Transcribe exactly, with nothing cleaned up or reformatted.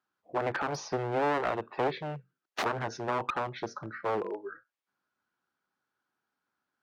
When it comes to neural adaptation, one has no conscious control over it.